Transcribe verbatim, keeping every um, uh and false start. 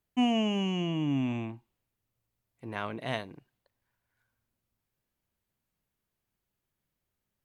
Hmm. And now an N.